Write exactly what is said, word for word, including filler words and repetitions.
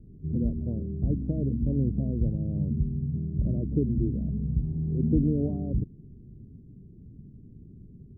to that point. I tried it so many times on my own, and I couldn't do that. It took me a while to